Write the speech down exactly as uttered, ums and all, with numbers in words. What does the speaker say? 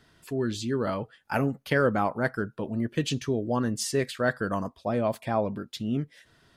four zero. I don't care about record, but when you're pitching to a one and six record on a playoff caliber team,